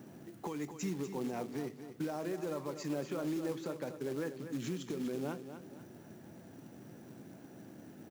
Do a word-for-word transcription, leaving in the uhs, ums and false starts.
collective qu'on avait, l'arrêt de la vaccination en mille neuf cent quatre-vingt jusqu'à maintenant,